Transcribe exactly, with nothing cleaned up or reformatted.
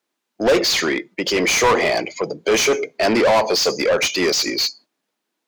Lake Street became shorthand for the bishop and the office of the archdiocese.